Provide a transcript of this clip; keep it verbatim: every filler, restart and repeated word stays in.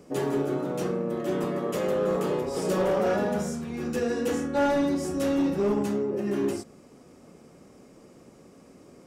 So I ask you this nicely, though it's